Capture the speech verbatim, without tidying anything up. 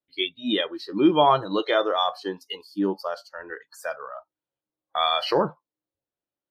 K D, yeah, we should move on and look at other options in Hield slash Turner, et cetera. Uh, sure.